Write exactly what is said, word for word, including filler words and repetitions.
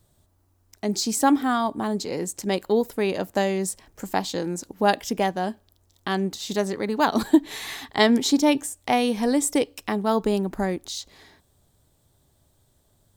And she somehow manages to make all three of those professions work together, and she does it really well. um, she takes a holistic and well-being approach